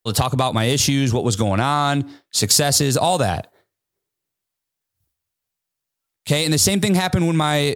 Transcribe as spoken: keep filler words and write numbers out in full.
to talk about my issues, what was going on, successes, all that. Okay. And the same thing happened when my